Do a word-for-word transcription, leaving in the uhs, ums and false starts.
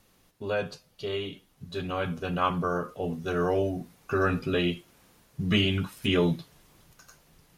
let "k" denote the number of the row currently being filled.